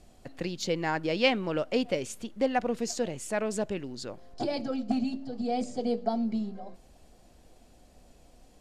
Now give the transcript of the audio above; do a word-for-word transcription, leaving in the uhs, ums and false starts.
Attrice Nadia Iemmolo e i testi della professoressa Rosa Peluso. Chiedo il diritto di essere bambino.